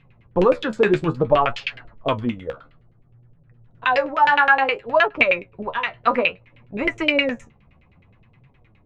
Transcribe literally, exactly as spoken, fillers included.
But let's just say this was the botch of the year. I, well, okay, I, okay, this is,